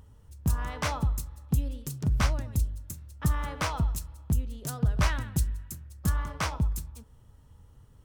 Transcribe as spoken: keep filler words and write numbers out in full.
I walk beauty before me. I walk beauty all around me. I walk